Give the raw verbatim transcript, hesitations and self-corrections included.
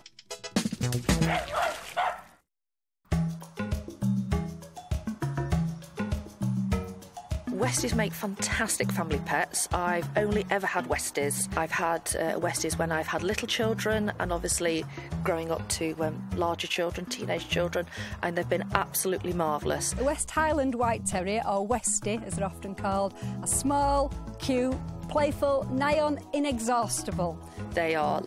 Westies make fantastic family pets. I've only ever had Westies. I've had uh, Westies when I've had little children, and obviously growing up to um, larger children, teenage children, and they've been absolutely marvellous. The West Highland White Terrier, or Westie as they're often called, are small, cute, playful, nigh on inexhaustible. They are